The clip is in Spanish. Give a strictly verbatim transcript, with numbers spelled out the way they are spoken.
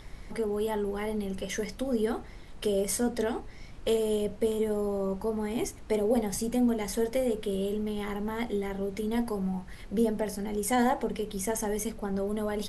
que voy al lugar en el que yo estudio, que es otro, eh, pero ¿cómo es? Pero bueno, sí tengo la suerte de que él me arma la rutina como bien personalizada, porque quizás a veces cuando uno va al